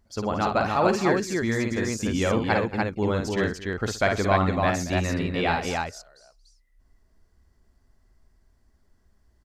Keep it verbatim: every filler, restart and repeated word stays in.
so whatnot. But how has your experience as C E O kind of influenced your, your perspective on investing in A I startups?